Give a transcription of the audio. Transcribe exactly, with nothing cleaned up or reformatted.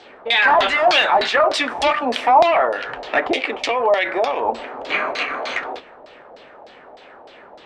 Yeah. God damn it! I jumped too fucking far. I can't control where I go.